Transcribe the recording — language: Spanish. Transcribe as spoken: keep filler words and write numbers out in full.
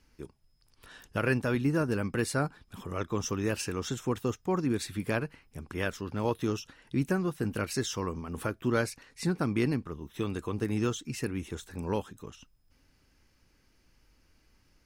La rentabilidad de la empresa mejoró al consolidarse los esfuerzos por diversificar y ampliar sus negocios, evitando centrarse solo en manufacturas, sino también en producción de contenidos y servicios tecnológicos.